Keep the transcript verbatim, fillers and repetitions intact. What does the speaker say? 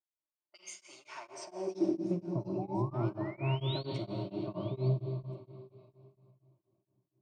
的士喺新田碧豪苑大角街兜咗幾多圈？